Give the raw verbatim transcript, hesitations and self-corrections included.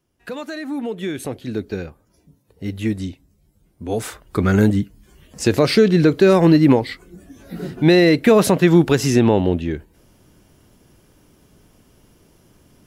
« Comment allez-vous, mon Dieu ?» s'enquit le docteur. Et Dieu dit « Bof, comme un lundi. »« C'est fâcheux, dit le docteur, on est dimanche. »« Mais que ressentez-vous précisément, mon Dieu ?»